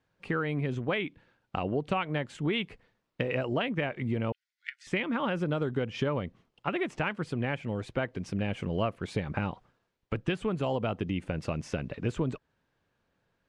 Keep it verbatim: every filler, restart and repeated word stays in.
carrying his weight. Uh, we'll talk next week at length. That, you know, if Sam Howell has another good showing, I think it's time for some national respect and some national love for Sam Howell. But this one's all about the defense on Sunday. This one's